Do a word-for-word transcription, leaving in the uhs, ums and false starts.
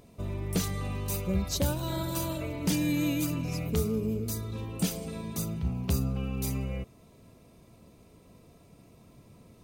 from Charlie's Foot.